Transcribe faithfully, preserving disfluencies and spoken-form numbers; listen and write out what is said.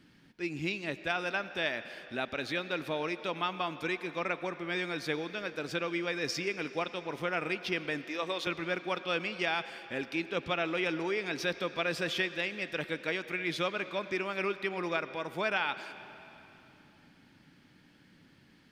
Tingjín está adelante. La presión del favorito Man Van Free, que corre a cuerpo y medio en el segundo. En el tercero Viva y de sí. En el cuarto por fuera Richie. En veintidós dos el primer cuarto de milla. El quinto es para Loyal Louis. En el sexto parece Shade Day. Mientras que el Coyote Pretty Summer continúa en el último lugar. Por fuera